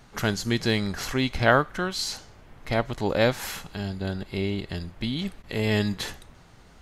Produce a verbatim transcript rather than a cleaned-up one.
transmitting three characters, capital F and then A and B, and